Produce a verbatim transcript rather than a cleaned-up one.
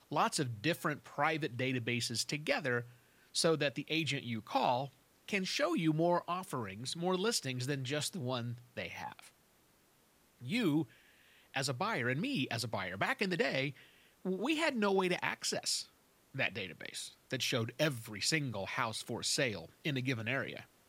lots of different private databases together so that the agent you call can show you more offerings, more listings than just the one they have. You, as a buyer, and me as a buyer, back in the day, we had no way to access that database that showed every single house for sale in a given area.